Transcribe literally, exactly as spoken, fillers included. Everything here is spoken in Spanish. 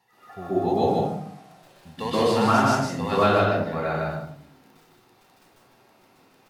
Jugó dos más en toda la temporada.